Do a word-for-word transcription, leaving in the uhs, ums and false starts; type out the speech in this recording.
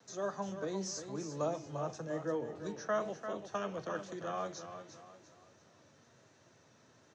This is our home base. We love Montenegro. We travel full time with our two dogs.